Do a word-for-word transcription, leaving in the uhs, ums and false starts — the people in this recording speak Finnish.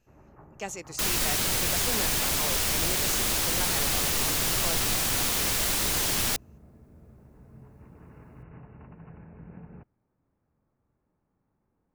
käsitys siitä, että mitä sumentaa oikein, niin mitä sitten lähellä on